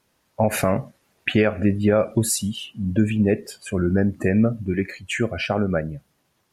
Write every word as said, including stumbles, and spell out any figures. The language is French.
Enfin, Pierre dédia aussi une devinette sur le même thème de l'écriture à Charlemagne.